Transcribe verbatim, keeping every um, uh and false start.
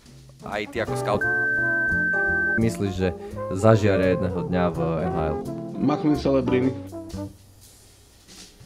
Aj ty ako scout. Myslíš, že zažiaria jedného dňa v en há el? Machlin Celebrini.